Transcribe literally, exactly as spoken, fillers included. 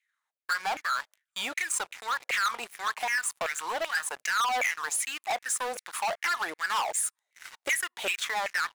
Remember, you can support Comedy Forecast for as little as a dollar and receive episodes before everyone else. Visit patreon dot